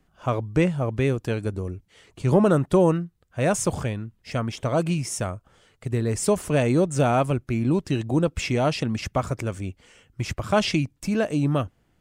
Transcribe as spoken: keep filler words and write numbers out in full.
הרבה הרבה יותר גדול. כי רומן אנטון היה סוכן שהמשטרה גייסה כדי לאסוף ראיות זהב על פעילות ארגון הפשיעה של משפחת לוי, משפחה שהטילה אימה